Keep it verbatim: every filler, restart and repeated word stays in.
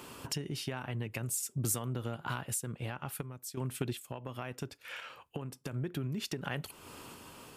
hatte ich ja eine ganz besondere A S M R-Affirmation für dich vorbereitet. Und damit du nicht den Eindruck